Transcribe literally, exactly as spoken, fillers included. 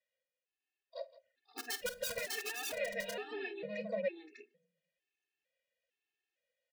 O sea, que por ese lado sería conveniente.